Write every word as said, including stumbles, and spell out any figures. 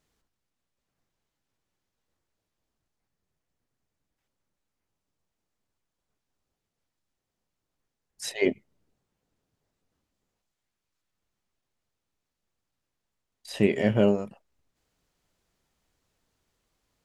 Sí, sí, es verdad.